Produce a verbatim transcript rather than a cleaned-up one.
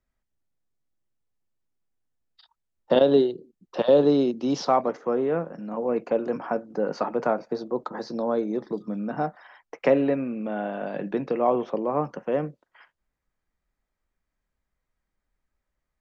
تالي تالي دي صعبة شوية إن هو يكلم حد صاحبتها على الفيسبوك بحيث إن هو يطلب منها تكلم آه، البنت اللي هو عاوز يوصل لها. أنت فاهم؟